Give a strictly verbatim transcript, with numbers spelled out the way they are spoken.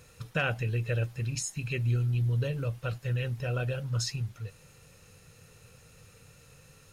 Notate le caratteristiche di ogni modello appartenente alla gamma Simple.